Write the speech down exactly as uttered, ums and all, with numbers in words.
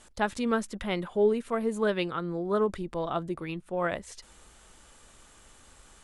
Tufty must depend wholly for his living on the little people of the Green Forest.